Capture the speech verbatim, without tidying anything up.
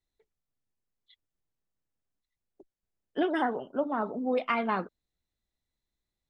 lúc nào cũng lúc nào cũng vui, ai vào